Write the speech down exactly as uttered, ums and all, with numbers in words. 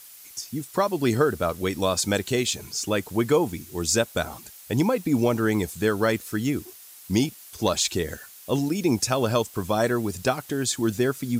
You've probably heard about weight loss medications like Wegovy or Zepbound, and you might be wondering if they're right for you. Meet PlushCare, a leading telehealth provider with doctors who are there for you